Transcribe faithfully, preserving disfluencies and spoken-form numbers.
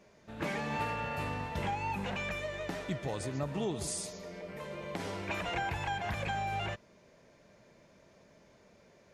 I poziv na bluz.